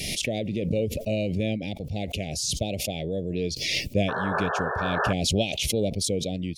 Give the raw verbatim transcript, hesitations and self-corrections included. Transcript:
Strive to get both of them, Apple Podcasts, Spotify, wherever it is that you get your podcasts. Watch full episodes on YouTube.